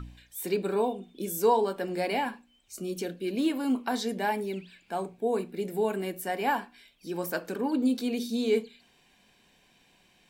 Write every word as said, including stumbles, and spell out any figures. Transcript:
Сребром и золотом горя, с нетерпеливым ожиданием толпой придворные царя, его сотрудники лихие